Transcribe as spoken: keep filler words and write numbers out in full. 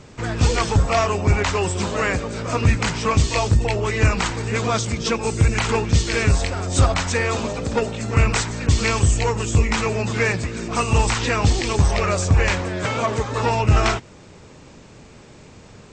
Another battle when it goes to rent. I'm leaving drunk about four A M They watch me jump up in the golden fence. Top down with the pokey rims. Now I'm swerving so you know I'm bent. I lost count, who knows what I spent. I recall now.